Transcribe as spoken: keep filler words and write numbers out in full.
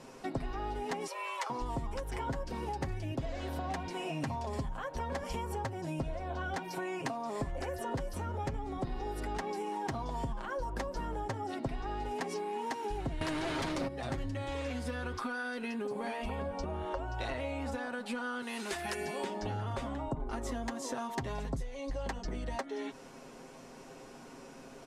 It's gonna be a pretty day for me. I throw my hands up in the air, I'm free. It's only time I know my wounds go heal. I look around, I know that God is real. There been days that I cried in the rain, days that I drowned in the pain. Now I tell myself that it ain't gonna be that day.